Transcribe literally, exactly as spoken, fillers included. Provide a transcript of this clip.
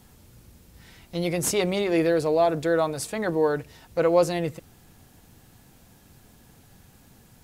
And you can see immediately there was a lot of dirt on this fingerboard, but it wasn't anything.